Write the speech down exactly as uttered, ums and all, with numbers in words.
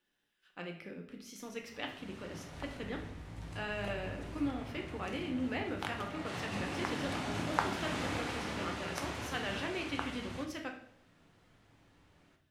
avec euh, plus de six cents experts qui les connaissent très très bien. Euh, comment on fait pour aller nous-mêmes faire un peu comme Serge Berthier, se dire on rencontre très très super intéressant, ça n'a jamais été étudié, donc on ne sait pas